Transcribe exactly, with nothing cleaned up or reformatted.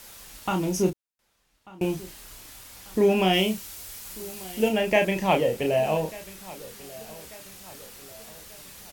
อ่านหนังสือรู้ไหมเรื่องนั้นกลายเป็นข่าวใหญ่ไปแล้ว